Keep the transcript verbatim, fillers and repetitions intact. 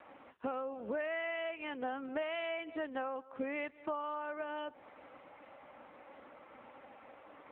away in the manger, no crib for a